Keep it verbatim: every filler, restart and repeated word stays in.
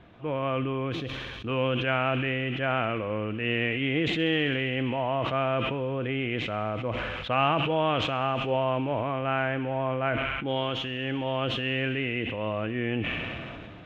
罗卢西卢迦利迦卢利伊西利摩诃菩提萨埵萨婆萨婆摩来摩来摩西摩西利陀云